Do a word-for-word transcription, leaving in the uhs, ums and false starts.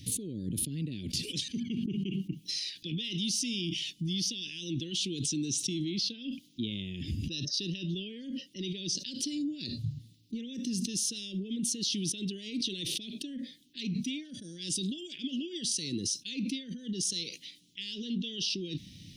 Four to find out. But man, you see, you saw Alan Dershowitz in this T V show? Yeah. That shithead lawyer? And he goes, I'll tell you what. You know what? This, this uh, woman says she was underage and I fucked her. I dare her as a lawyer. I'm a lawyer saying this. I dare her to say, Alan Dershowitz